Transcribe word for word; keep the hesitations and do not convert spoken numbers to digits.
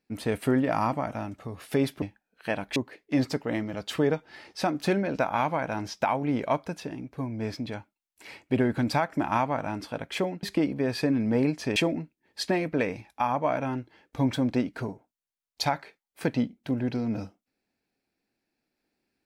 til at følge Arbejderen på Facebook, Redaktion, Instagram eller Twitter, samt tilmelde dig Arbejderens daglige opdatering på Messenger. Vil du i kontakt med Arbejderens redaktion, ske ved at sende en mail til redaktion bindestreg arbejderen punktum d k. Tak fordi du lyttede med.